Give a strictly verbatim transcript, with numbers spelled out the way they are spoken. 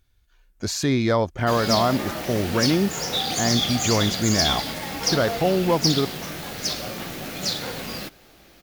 The C E O of Paradigm is Paul Renning, and he joins me now. G'day, Paul. Welcome to the